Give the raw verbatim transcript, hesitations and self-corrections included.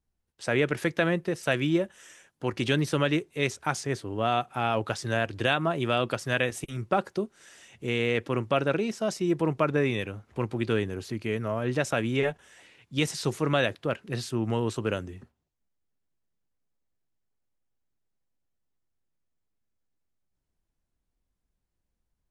Sabía perfectamente, sabía, porque Johnny Somali es, hace eso, va a ocasionar drama y va a ocasionar ese impacto eh, por un par de risas y por un par de dinero, por un poquito de dinero. Así que no, él ya sabía y esa es su forma de actuar, ese es su modus operandi.